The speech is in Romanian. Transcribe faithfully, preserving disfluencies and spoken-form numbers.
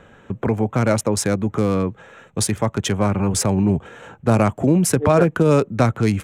provocarea asta o să-i aducă, o să-i facă ceva rău sau nu. Dar acum se exact. pare că dacă îi